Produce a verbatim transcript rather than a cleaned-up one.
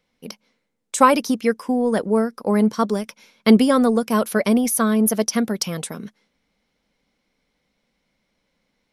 Try to keep your cool at work or in public, and be on the lookout for any signs of a temper tantrum.